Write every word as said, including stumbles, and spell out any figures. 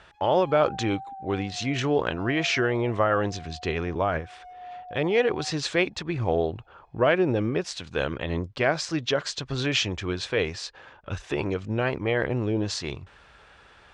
All about Duke were these usual and reassuring environs of his daily life, and yet it was his fate to behold, right in the midst of them and in ghastly juxtaposition to his face, a thing of nightmare and lunacy.